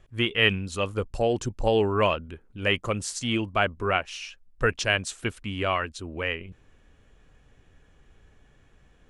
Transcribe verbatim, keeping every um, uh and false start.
The ends of the pole-to-pole rod lay concealed by brush, perchance fifty yards away.